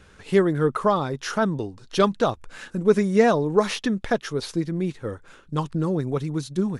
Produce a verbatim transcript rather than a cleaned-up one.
Hearing her cry, trembled, jumped up, and with a yell rushed impetuously to meet her, not knowing what he was doing.